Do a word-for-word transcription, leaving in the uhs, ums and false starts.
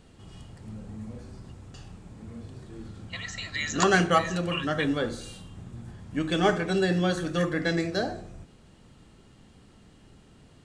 No, no, I am talking about not invoice. You cannot return the invoice without returning the